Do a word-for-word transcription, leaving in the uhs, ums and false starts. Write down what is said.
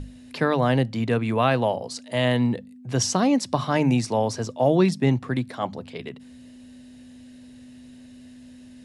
Carolina D W I laws, and the science behind these laws has always been pretty complicated.